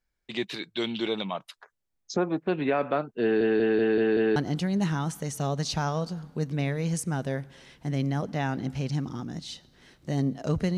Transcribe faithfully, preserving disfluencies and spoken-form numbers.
getir döndürelim artık. Tabii tabii ya ben eee On entering the house, they saw the child with Mary, his mother, and they knelt down and paid him homage. Then opening